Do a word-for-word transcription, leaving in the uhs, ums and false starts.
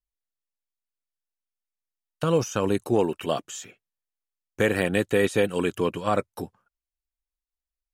Talossa oli kuollut lapsi. Perheen eteiseen oli tuotu arkku,